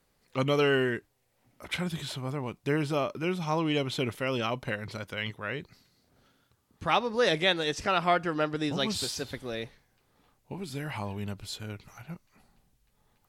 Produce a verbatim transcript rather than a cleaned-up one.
another. I'm trying to think of some other one. There's a there's a Halloween episode of Fairly Odd Parents, I think, right? Probably. Again, it's kind of hard to remember these what like was, specifically. What was their Halloween episode? I don't.